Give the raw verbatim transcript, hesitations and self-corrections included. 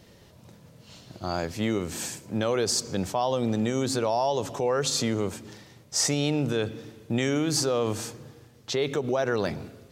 Uh, if you have noticed, been following the news at all, of course, you have seen the news of Jacob Wetterling,